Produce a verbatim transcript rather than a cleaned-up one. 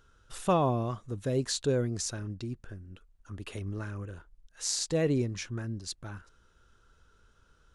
Far, the vague stirring sound deepened and became louder, a steady and tremendous bass.